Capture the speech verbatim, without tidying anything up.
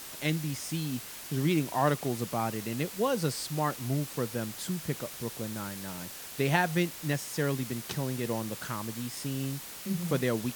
N B C was reading articles about it, and it was a smart move for them to pick up Brooklyn Nine-Nine. They haven't necessarily been killing it on the comedy scene mm-hmm. for their week